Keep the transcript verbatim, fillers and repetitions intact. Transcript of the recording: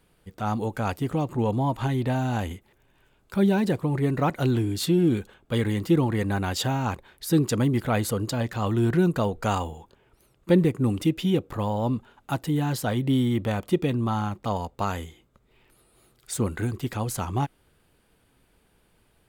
ตามโอกาสที่ครอบครัวมอบให้ได้เขาย้ายจากโรงเรียนรัฐอันลือชื่อไปเรียนที่โรงเรียนนานาชาติซึ่งจะไม่มีใครสนใจข่าวลือเรื่องเก่าๆเป็นเด็กหนุ่มที่เพียบพร้อมอัธยาศัยดีแบบที่เป็นมาต่อไปส่วนเรื่องที่เขาสามารถ